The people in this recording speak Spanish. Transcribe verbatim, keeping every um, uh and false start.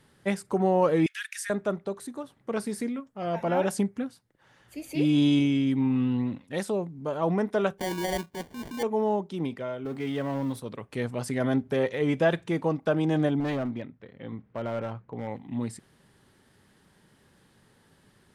es como evitar que sean tan tóxicos, por así decirlo, a Ajá. palabras simples. Sí, sí. Y mm, eso va- aumenta la estabilidad del tejido como química, lo que llamamos nosotros, que es básicamente evitar que contaminen el medio ambiente, en palabras como muy simples.